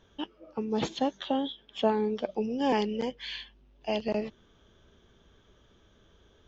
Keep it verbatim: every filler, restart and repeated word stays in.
amasaka nsanga umwana arabirya